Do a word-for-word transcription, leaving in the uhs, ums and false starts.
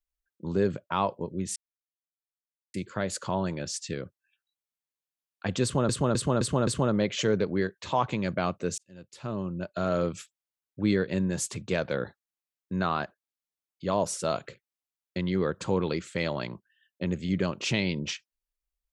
live out what we see Christ calling us to. I just want to, just want to, just want to, just want to, just want to make sure that we're talking about this in a tone of we are in this together, not y'all suck and you are totally failing. And if you don't change,